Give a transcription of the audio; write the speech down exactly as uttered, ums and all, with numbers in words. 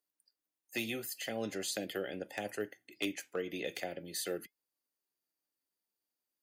The Youth Challenger Center and the Patrick H. Brady Academy serve youth.